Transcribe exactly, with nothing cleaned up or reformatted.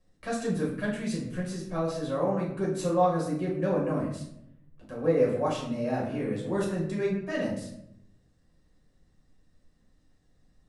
Customs of countries and princes' palaces are only good so long as they give no annoyance. But the way of washing they have here is worse than doing penance.